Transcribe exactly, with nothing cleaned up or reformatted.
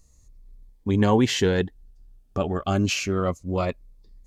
We know we should, but we're unsure of what